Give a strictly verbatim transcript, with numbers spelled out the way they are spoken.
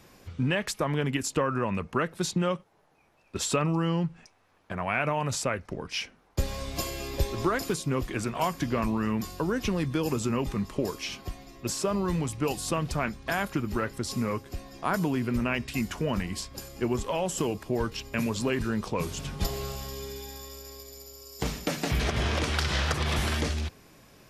Next, I'm going to get started on the breakfast nook, the sunroom, and I'll add on a side porch. The breakfast nook is an octagon room originally built as an open porch. The sunroom was built sometime after the breakfast nook, I believe in the nineteen twenties. It was also a porch and was later enclosed.